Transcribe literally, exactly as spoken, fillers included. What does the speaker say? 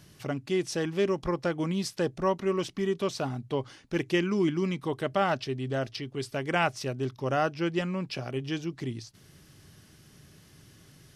Franchezza, il vero protagonista è proprio lo Spirito Santo, perché è Lui l'unico capace di darci questa grazia del coraggio di annunciare Gesù Cristo.